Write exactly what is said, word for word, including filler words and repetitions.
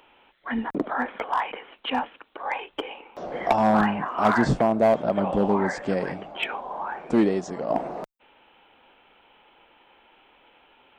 when the first light is just breaking. Um, I just found out that my brother was gay three days ago.